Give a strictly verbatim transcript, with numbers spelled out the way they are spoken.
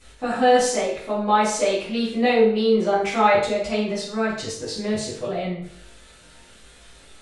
For her sake, for my sake, leave no means untried to attain this righteous, this merciful end.